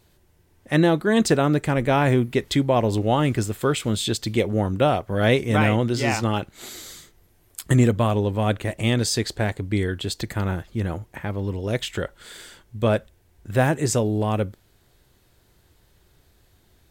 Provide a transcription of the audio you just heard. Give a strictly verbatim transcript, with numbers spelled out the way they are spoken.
And now, granted, I'm the kind of guy who'd get two bottles of wine because the first one's just to get warmed up, right? You right. know, this yeah. is not, I need a bottle of vodka and a six pack of beer just to kind of, you know, have a little extra. But that is a lot of